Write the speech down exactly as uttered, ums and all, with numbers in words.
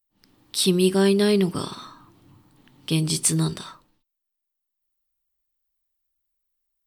君がいないのが現実なんだ。